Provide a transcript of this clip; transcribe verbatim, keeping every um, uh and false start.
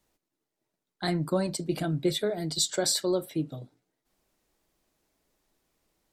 I'm going to become bitter and distrustful of people.